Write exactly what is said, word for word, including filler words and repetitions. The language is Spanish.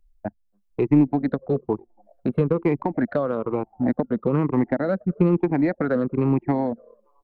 Es un poquito poco. Y siento que es complicado, la verdad. Es complicado. Por ejemplo, mi carrera sí tiene mucha salida, pero también tiene mucho,